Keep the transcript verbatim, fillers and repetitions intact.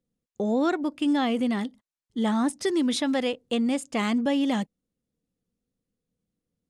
Over booking ആയതിനാൽ last നിമിഷം വരെ എന്നെ സ്റ്റാൻഡ് ബൈയിൽ ആക്കി.